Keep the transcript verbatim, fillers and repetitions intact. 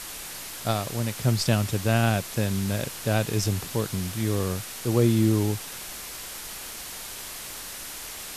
uh, when it comes down to that, then that, that is important. Your the way you